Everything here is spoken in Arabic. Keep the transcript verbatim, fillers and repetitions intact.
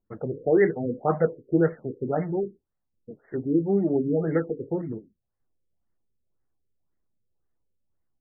ما انت متخيل هو محدد سكينه في في جنبه في جيبه وبيعمل نفسه ده كله.